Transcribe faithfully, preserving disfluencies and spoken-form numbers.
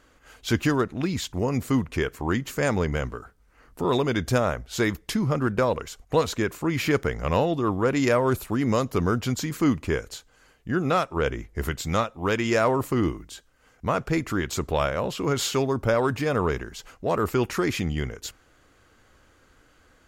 Secure at least one food kit for each family member. For a limited time, save two hundred dollars, plus get free shipping on all their Ready Hour three-month emergency food kits. You're not ready if it's not Ready Hour Foods. My Patriot Supply also has solar-powered generators, water filtration units,